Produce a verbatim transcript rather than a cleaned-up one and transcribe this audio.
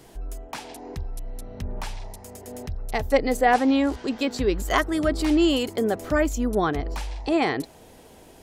At Fitness Avenue, we get you exactly what you need in the price you want it. And